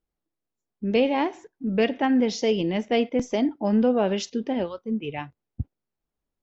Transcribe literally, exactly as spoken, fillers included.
Beraz, bertan desegin ez daitezen ondo babestuta egoten dira.